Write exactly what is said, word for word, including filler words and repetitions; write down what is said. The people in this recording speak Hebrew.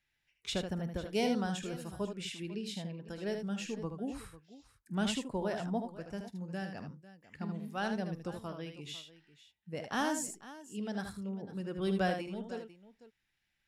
כשאתה מתרגל משהו, לפחות בשבילי, שאני מתרגלת משהו בגוף, משהו קורה עמוק בתת מודע גם, כמובן גם בתוך הרגש. ואז, אם אנחנו מדברים בעדינות על